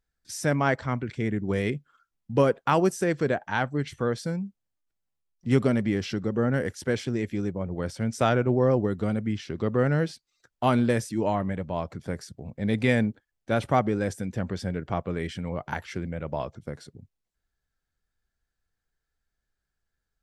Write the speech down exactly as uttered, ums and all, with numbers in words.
semi-complicated way. But I would say for the average person, you're going to be a sugar burner, especially if you live on the Western side of the world. We're going to be sugar burners unless you are metabolically flexible. And again, that's probably less than ten percent of the population who are actually metabolically flexible.